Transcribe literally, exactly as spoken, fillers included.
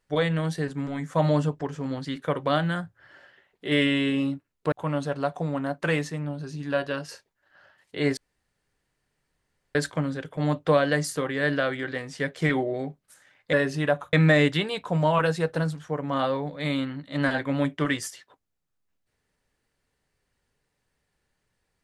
buenos, es muy famoso por su música urbana. Eh, puedes conocer la Comuna trece, no sé si la hayas, es, puedes conocer como toda la historia de la violencia que hubo, es decir, acá en Medellín y cómo ahora se ha transformado en, en algo muy turístico.